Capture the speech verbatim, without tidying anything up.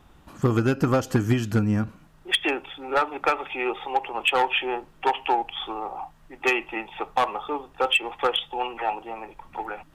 въведете вашите виждания. Вижте, аз ви казах и в самото начало, че доста от идеите са паднаха, така че в това число няма да имаме никакъв проблем.